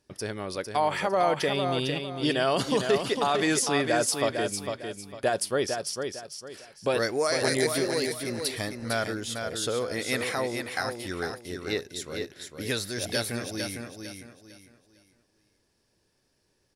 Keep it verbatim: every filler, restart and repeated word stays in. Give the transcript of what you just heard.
up to him, I was like, oh, hello, like, oh, Jamie. hello, Jamie. You know, you know? Like, obviously, that's fucking, that's fucking, that's racist. That's racist. But right. well, when I, you're I feel doing like intent matters also, and, and how inaccurate it is, right? Because there's definitely.